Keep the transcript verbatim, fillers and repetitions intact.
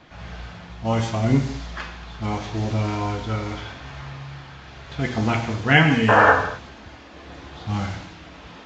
iPhone so I thought I'd uh, take a lap around the area. So